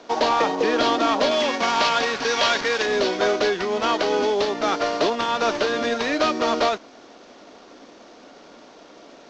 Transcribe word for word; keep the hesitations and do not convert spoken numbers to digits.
Tirando a roupa, aí cê vai querer o meu beijo na boca. Do nada cê me liga pra fazer